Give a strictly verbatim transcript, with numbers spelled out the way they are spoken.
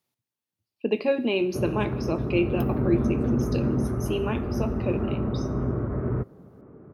For the codenames that Microsoft gave their operating systems, see Microsoft Codenames.